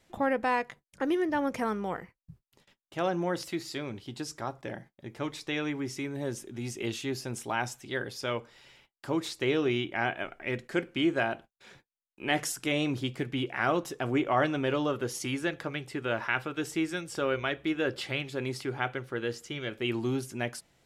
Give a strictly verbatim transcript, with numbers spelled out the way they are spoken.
quarterback. I'm even done with Kellen Moore. Kellen Moore's too soon. He just got there. And Coach Staley, we've seen his these issues since last year. So Coach Staley, uh, it could be that next game he could be out, and we are in the middle of the season, coming to the half of the season. So it might be the change that needs to happen for this team if they lose the next